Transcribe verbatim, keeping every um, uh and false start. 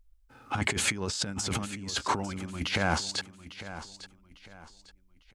I could feel a sense of unease growing in my chest.